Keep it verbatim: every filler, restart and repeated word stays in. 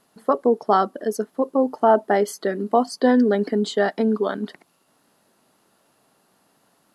Football Club is a football club based in Boston, Lincolnshire, England.